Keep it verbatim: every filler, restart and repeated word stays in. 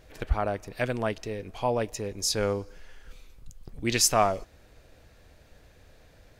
the product, and Evan liked it, and Paul liked it, and so we just thought,